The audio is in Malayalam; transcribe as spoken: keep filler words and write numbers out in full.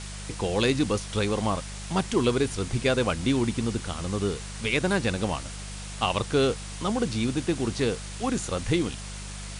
കോളേജ് ബസ് ഡ്രൈവർമാർ മറ്റുള്ളവരെ ശ്രദ്ധിക്കാതെ വണ്ടി ഓടിക്കുന്നത് കാണുന്നത് വേദനാജനകമാണ്. അവർക്ക് നമ്മുടെ ജീവിതത്തെക്കുറിച്ച് ഒരു ശ്രദ്ധയുമില്ല.